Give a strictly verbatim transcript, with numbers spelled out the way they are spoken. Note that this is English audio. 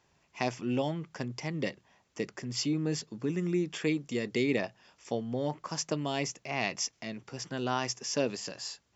have long contended that consumers willingly trade their data for more customised ads and personalised services